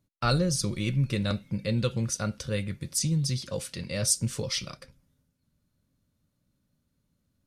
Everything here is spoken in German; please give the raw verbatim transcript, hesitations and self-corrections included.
Alle soeben genannten Änderungsanträge beziehen sich auf den ersten Vorschlag.